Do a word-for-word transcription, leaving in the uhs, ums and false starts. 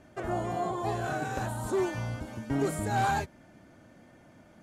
Yesu, Musa.